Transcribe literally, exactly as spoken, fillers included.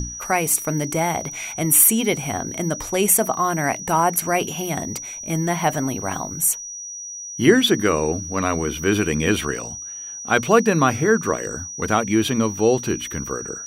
Christ from the dead and seated him in the place of honor at God's right hand in the heavenly realms. Years ago, when I was visiting Israel, I plugged in my hairdryer without using a voltage converter.